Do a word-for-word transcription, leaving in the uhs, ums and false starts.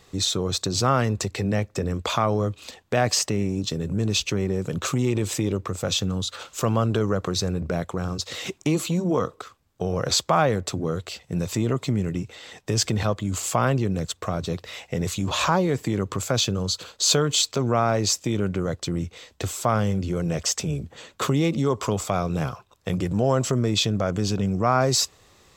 resource designed to connect and empower backstage and administrative and creative theater professionals from underrepresented backgrounds. If you work or aspire to work in the theater community, this can help you find your next project. And if you hire theater professionals, search the Rise Theater Directory to find your next team. Create your profile now and get more information by visiting rise